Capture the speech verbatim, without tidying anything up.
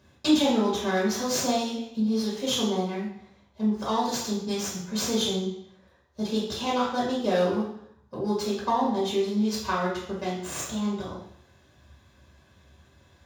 In general terms, he'll say, in his official manner, and with all distinctness and precision, that he cannot let me go, but will take all measures in his power to prevent scandal.